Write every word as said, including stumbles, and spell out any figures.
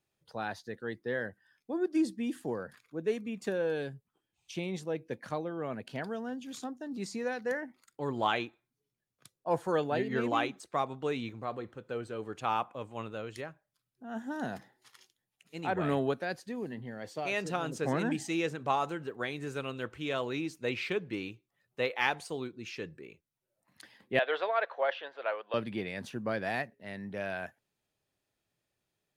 plastic right there. What would these be for? Would they be to change like the color on a camera lens or something? Do you see that there? Or light? Oh, for a light? Your, your lights probably. You can probably put those over top of one of those. Yeah. Uh huh. Anyway. I don't know what that's doing in here. I saw. Anton says corner. N B C isn't bothered that Reigns isn't on their P L Es. They should be. They absolutely should be. Yeah, there's a lot of questions that I would love to get answered by that, and uh,